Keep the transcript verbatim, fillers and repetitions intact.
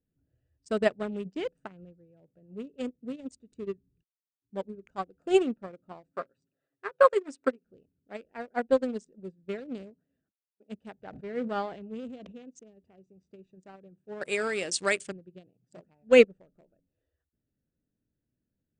So that when we did finally reopen, we, in, we instituted what we would call the cleaning protocol first. Our building was pretty clean, right? Our, our building was, was very new. It kept up very well, and we had hand sanitizing stations out in four areas right from the beginning, so okay. way before COVID.